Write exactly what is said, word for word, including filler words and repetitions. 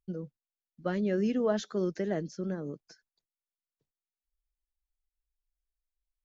Baina diru asko dutela entzuna dut.